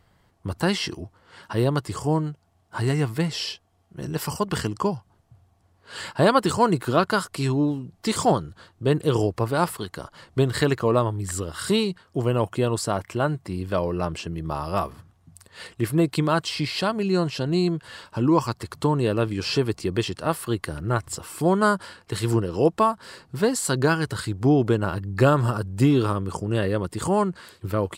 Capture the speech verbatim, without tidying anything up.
מתישהו הים התיכון היה יבש, לפחות בחלקו. הים התיכון נקרא כך כי הוא תיכון בין אירופה ואפריקה, בין חלק העולם המזרחי ובין האוקיינוס האטלנטי והעולם שממערב. לפני כמעט שישה מיליון שנים, הלוח הטקטוני עליו יושבת יבשת אפריקה נע צפונה לכיוון אירופה, וסגר את החיבור בין האגם האדיר המכונה הים התיכון והאוקיינוס